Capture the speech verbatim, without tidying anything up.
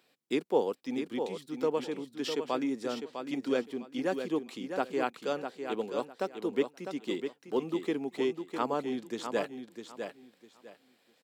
এরপর তিনি ব্রিটিশ দূতাবাসের উদ্দেশ্যে পালিয়ে যান, কিন্তু একজন ইরাকি রক্ষী তাকে আটকান এবং রক্তাক্ত ব্যক্তিটিকে বন্দুকের মুখে থামার নির্দেশ দেন।